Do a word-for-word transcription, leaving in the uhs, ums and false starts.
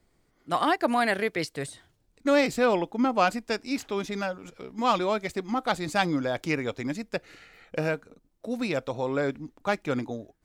No aikamoinen rypistys. No ei se ollut, kun mä vaan sitten istuin siinä, mä olin oikeasti, makasin sängyllä ja kirjoitin ja sitten äh, kuvia tuohon löytyi, kaikki on niin kuin